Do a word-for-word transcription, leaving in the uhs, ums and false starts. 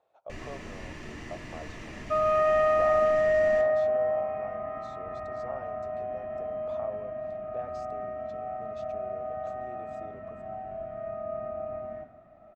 a program of my school. RISE is a national online resource designed to connect and empower backstage and administrative and creative theater professionals.